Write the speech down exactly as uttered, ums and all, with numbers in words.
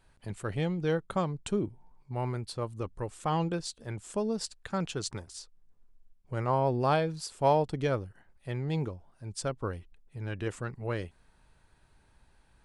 And for him there come, too, moments of the profoundest and fullest consciousness, when all lives fall together and mingle and separate in a different way.